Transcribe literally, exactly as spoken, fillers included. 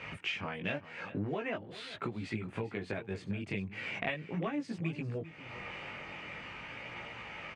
of China. What else could we see in focus at this meeting? And why is this meeting more